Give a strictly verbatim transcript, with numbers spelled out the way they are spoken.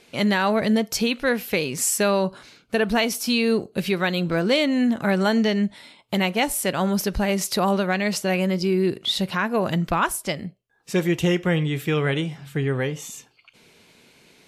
And now we're in the taper phase. So that applies to you if you're running Berlin or London. And I guess it almost applies to all the runners that are going to do Chicago and Boston. So if you're tapering, do you feel ready for your race?